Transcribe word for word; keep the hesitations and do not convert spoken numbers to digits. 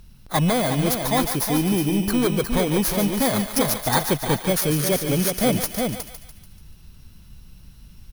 A man was cautiously leading two of the ponies from camp just back of Professor Zetlin's tent.